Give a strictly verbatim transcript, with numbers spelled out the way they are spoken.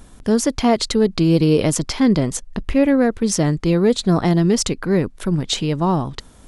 Those attached to a deity as attendants appear to represent the original animistic group from which he evolved.